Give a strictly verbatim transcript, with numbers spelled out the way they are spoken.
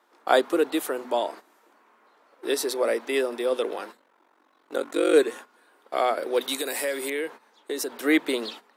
I put a different ball. This is what I did on the other one. Not good. Uh, what you're gonna have here is a dripping